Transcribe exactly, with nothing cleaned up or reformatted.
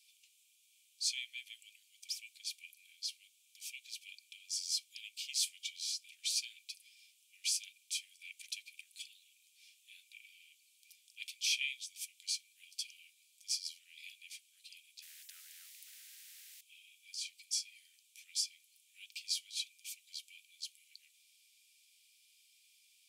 So you may be wondering what the focus button is. What the focus button does is any key switches that are sent are sent to that particular column, and uh, I can change the focus in real time. This is very handy for working in a D A W. Uh, as you can see here, I'm pressing the red key switch and the focus button is moving.